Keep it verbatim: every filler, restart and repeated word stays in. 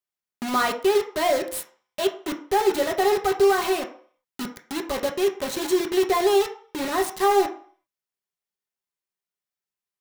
Michael Phelps एक उत्तम जलतरणपटू आहे. इतकी पदके कशी जिंकली त्याने कुणास ठाऊक.